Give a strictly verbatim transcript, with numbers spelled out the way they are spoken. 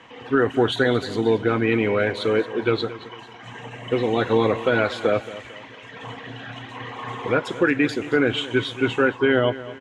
three oh four stainless is a little gummy anyway, so it, it doesn't doesn't like a lot of fast stuff. But that's a pretty decent finish, just just right there. I'll,